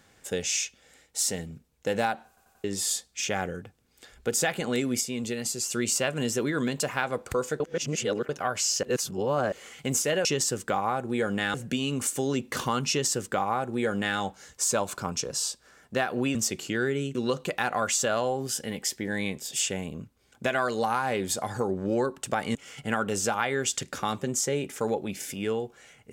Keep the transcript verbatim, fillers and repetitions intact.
selfish sin, that that is shattered. But secondly, we see in Genesis three seven is that we were meant to have a perfect relationship with ourselves. What? Instead of conscious of God, we are now being fully conscious of God. We are now self-conscious. That we insecurity look at ourselves and experience shame. That our lives are warped by and our desires to compensate for what we feel